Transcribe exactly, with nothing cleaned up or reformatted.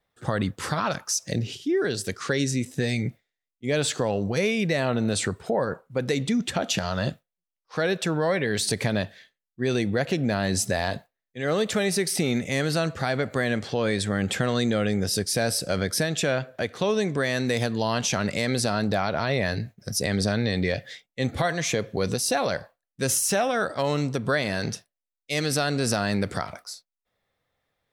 party products. And here is the crazy thing. You got to scroll way down in this report, but they do touch on it. Credit to Reuters to kind of really recognize that. In early twenty sixteen, Amazon private brand employees were internally noting the success of Essentia, a clothing brand they had launched on Amazon dot in, that's Amazon in India, in partnership with a seller. The seller owned the brand. Amazon designed the products.